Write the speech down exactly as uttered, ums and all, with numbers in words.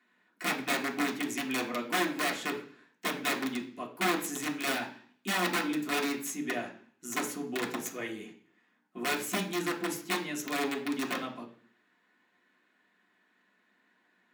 Когда вы будете в земле врагов ваших, тогда будет покоиться земля и удовлетворит себя за субботы свои. Во все дни запустения своего будет она покоиться.